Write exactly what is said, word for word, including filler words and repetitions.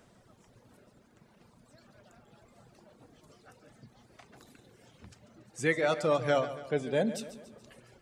Sehr geehrter Herr Präsident,